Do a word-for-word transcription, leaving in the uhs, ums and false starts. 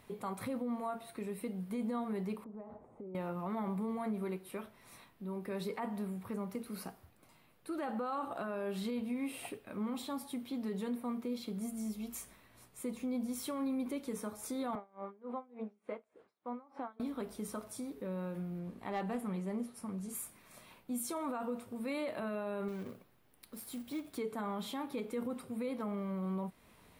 C'est un très bon mois puisque je fais d'énormes découvertes. C'est euh, vraiment un bon mois niveau lecture. Donc euh, j'ai hâte de vous présenter tout ça. Tout d'abord, euh, j'ai lu Mon chien stupide de John Fante chez dix dix-huit. C'est une édition limitée qui est sortie en novembre deux mille dix-sept. Cependant, c'est un livre qui est sorti euh, à la base dans les années soixante-dix. Ici, on va retrouver euh, Stupide, qui est un chien qui a été retrouvé dans, dans...